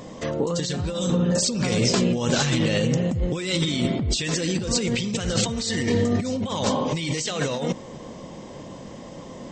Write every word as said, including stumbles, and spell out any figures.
这首歌送给我的爱人，我愿意选择一个最平凡的方式拥抱你的笑容。